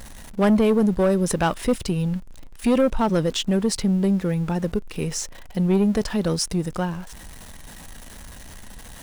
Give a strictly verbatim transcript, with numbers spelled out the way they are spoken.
One day when the boy was about fifteen, Fyodor Pavlovitch noticed him lingering by the bookcase and reading the titles through the glass.